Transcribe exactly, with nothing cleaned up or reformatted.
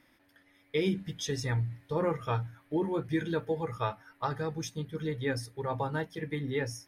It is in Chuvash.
Эй, питчӗсем, тӑрӑр-ха, урлӑ пирлӗ пӑхӑр-ха, ака пуҫне тӳрлетес, урапана тирпеллес.